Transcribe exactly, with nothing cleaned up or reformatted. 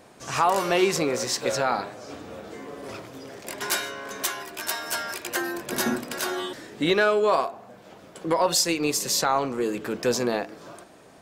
How amazing is this guitar? You know what? But obviously it needs to sound really good, doesn't it?